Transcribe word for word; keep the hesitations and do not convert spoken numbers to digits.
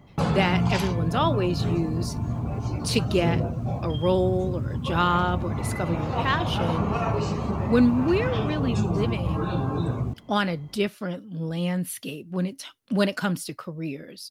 that everyone's always used to get a role or a job or discover your passion, when we're really living on a different landscape when it when it comes to careers.